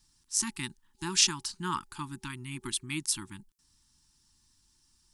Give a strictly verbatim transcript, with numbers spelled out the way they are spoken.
Second, thou shalt not covet thy neighbor's maidservant.